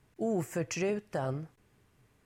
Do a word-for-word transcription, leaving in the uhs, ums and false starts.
Oförtruten.